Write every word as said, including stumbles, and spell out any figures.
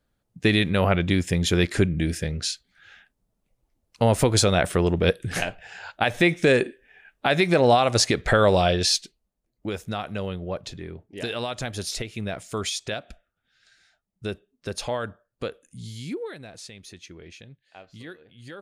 they didn't know how to do things or they couldn't do things. I want to focus on that for a little bit. Yeah. I think that I think that a lot of us get paralyzed with not knowing what to do. Yeah. A lot of times it's taking that first step that that's hard, but you were in that same situation. Absolutely. Your your